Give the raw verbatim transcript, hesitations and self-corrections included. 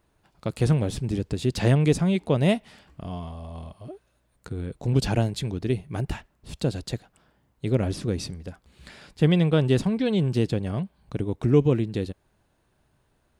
아까 계속 말씀드렸듯이 자연계 상위권에 어, 그 공부 잘하는 친구들이 많다. 숫자 자체가. 이걸 알 수가 있습니다. 재미있는 건 이제 성균 인재 전형 그리고 글로벌 인재 전형.